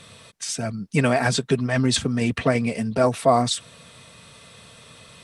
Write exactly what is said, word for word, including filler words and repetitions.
It's, um, you know, it has a good memories for me playing it in Belfast.